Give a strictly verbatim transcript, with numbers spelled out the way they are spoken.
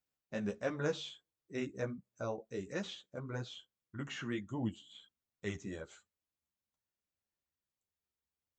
En de Emblex, E M L E S, Emblex Luxury Goods E T F.